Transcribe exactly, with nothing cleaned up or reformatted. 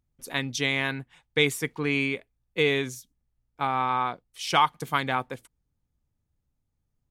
and Jan basically is uh, shocked to find out that